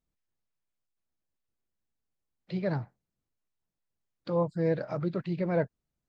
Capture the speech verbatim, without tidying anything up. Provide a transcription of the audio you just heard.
ठीक है ना? तो फिर अभी तो ठीक है, मैं रख